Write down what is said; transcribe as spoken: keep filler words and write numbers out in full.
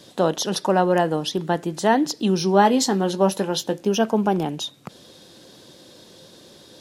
tots els col·laboradors, simpatitzants i usuaris amb els vostres respectius acompanyants.